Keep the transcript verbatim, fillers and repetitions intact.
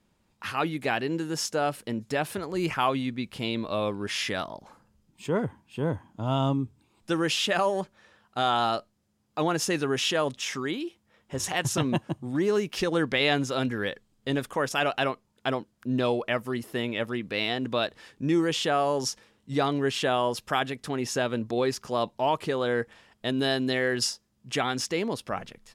how you got into this stuff, and definitely how you became a Rochelle. Sure, sure. Um, the Rochelle, uh, I want to say the Rochelle tree has had some really killer bands under it. And of course, I don't, I don't, I don't know everything, every band, but New Rochelle's, Young Rochelle's, Project twenty-seven, Boys Club, all killer. And then there's John Stamos Project.